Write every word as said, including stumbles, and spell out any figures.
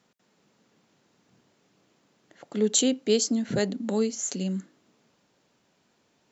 включи песню фэтбой слим